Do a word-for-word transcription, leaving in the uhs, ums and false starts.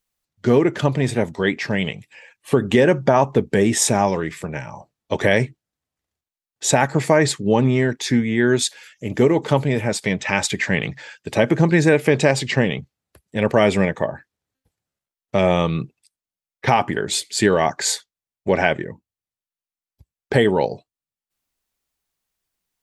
Go to companies that have great training. Forget about the base salary for now, okay? Sacrifice one year, two years, and go to a company that has fantastic training. The type of companies that have fantastic training, Enterprise Rent-A-Car, um, copiers, Xerox, what have you, payroll,